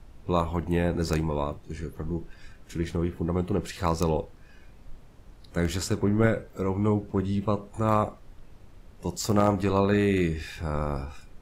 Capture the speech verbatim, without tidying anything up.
byla hodně nezajímavá, protože opravdu příliš nových fundamentů nepřicházelo. Takže se pojďme rovnou podívat na to, co nám dělali